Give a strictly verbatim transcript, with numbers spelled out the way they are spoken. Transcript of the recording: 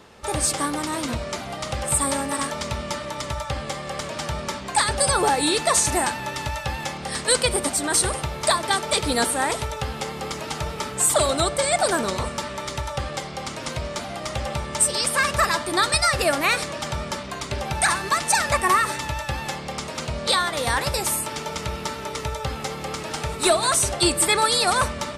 ってる時間もないの。さようなら。覚悟はいいかしら。受けて立ちましょう。かかってきなさい。その程度なの？小さいからってなめないでよね。頑張っちゃうんだから。やれやれです。よーし、いつでもいいよ。